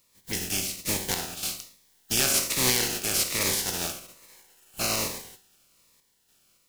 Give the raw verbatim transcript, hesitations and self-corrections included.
with these two terms, S Q L, S Q L Server. Uh,